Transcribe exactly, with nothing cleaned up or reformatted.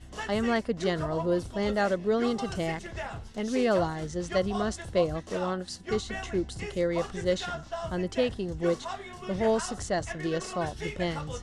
I am like a general who has planned out a brilliant attack and realizes that he must fail for want of sufficient troops to carry a position, on the taking of which the whole success of the assault depends.